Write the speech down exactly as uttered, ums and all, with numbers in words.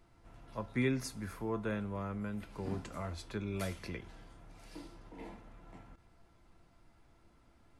Appeals before the Environment Court are still likely.